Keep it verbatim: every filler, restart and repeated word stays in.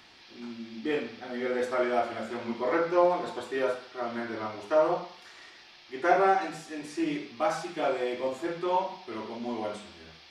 Bien, a nivel de estabilidad, afinación muy correcto, las pastillas realmente me han gustado. Guitarra en, en sí básica de concepto, pero con muy buen sonido.